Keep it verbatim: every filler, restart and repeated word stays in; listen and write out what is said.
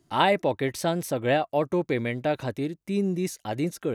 I पॉकेट्सांत सगळ्या auto पेमेंटां खातीर तीन दीस आदींच कऴय.